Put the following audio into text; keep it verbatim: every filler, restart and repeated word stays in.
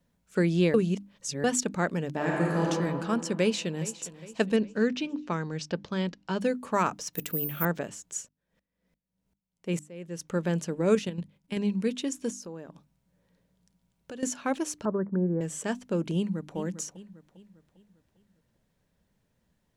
For years, the U S Department of Agriculture and conservationists have been urging farmers to plant other crops between harvests. They say this prevents erosion and enriches the soil. But as Harvest Public Media's Seth Bodine reports,